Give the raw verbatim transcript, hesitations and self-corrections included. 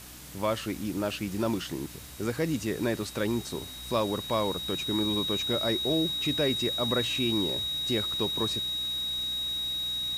Ваши и наши единомышленники. Заходите на эту страницу флауэр пауэр точка медуза точка ай о, читайте обращения тех, кто просит